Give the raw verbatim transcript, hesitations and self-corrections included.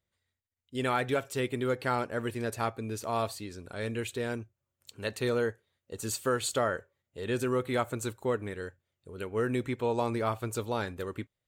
you know, I do have to take into account everything that's happened this offseason. I understand that Taylor, it's his first start. It is a rookie offensive coordinator. There were new people along the offensive line. There were people